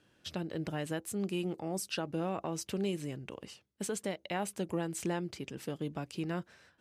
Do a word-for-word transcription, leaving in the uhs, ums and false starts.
stand in drei Sätzen gegen Ons Jabeur aus Tunesien durch. Es ist der erste Grand-Slam-Titel für Rybakina.